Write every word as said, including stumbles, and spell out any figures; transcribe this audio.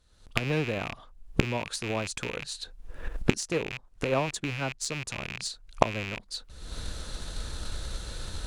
"I know they are," remarks the wise tourist, "but still, they are to be had sometimes, are they not?"